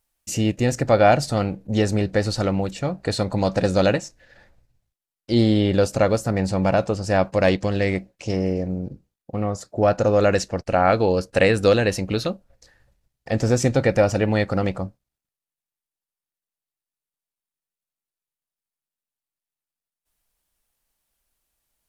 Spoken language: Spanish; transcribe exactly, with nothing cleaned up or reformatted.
Si tienes que pagar, son diez mil pesos a lo mucho, que son como tres dólares. Y los tragos también son baratos, o sea, por ahí ponle que mm, unos cuatro dólares por trago, o tres dólares incluso. Entonces siento que te va a salir muy económico.